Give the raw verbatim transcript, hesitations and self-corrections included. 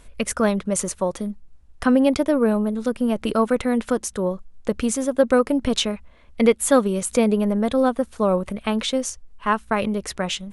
exclaimed Missus Fulton, coming into the room and looking at the overturned footstool, the pieces of the broken pitcher, and at Sylvia standing in the middle of the floor with an anxious, half-frightened expression.